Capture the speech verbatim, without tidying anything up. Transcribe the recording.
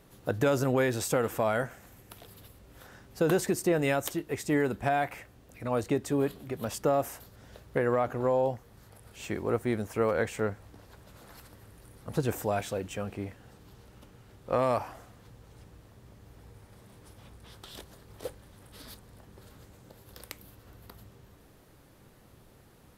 a dozen ways to start a fire. So this could stay on the exterior of the pack. I can always get to it, get my stuff, ready to rock and roll. Shoot, what if we even throw extra? I'm such a flashlight junkie. Ugh.